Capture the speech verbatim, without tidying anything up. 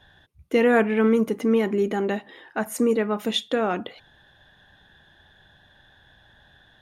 Det rörde dem inte till medlidande att Smirre var förstörd.